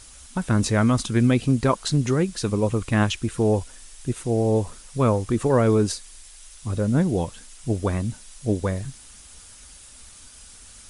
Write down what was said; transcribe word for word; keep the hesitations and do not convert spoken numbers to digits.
I fancy I must have been making ducks and drakes of a lot of cash before, before, well, before I was, I don't know what, or when, or where.